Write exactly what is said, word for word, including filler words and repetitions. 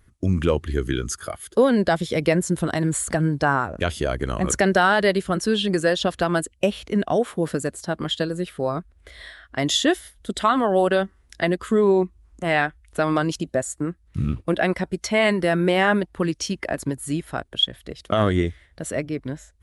unglaublicher Willenskraft. Und darf ich ergänzen von einem Skandal. Ach ja, genau. Ein Skandal, der die französische Gesellschaft damals echt in Aufruhr versetzt hat. Man stelle sich vor, ein Schiff, total marode, eine Crew, naja, sagen wir mal nicht die Besten. Hm. Und ein Kapitän, der mehr mit Politik als mit Seefahrt beschäftigt war. Oh je. Das Ergebnis: